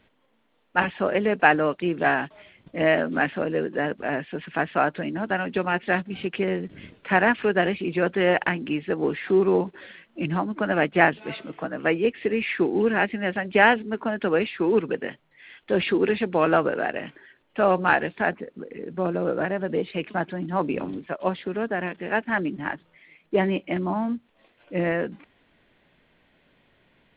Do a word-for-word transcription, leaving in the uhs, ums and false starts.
مسائل بلاغی و مسائل در اساس فصاحت و اینا در اونجا مطرح میشه که طرف رو درش ایجاد انگیزه و شور و اینها میکنه و جذبش میکنه و یک سری شعور هست این اصلا جذب میکنه تا باید شعور بده، تا شعورش بالا ببره، تا معرفت بالا ببره و بهش حکمت و اینها بیاموزه. عاشورا در حقیقت همین هست. یعنی امام